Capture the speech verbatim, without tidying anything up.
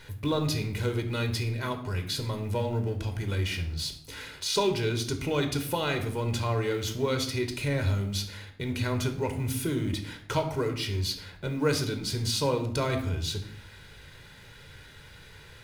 blunting COVID nineteen outbreaks among vulnerable populations. Soldiers deployed to five of Ontario's worst-hit care homes encountered rotten food, cockroaches, and residents in soiled diapers.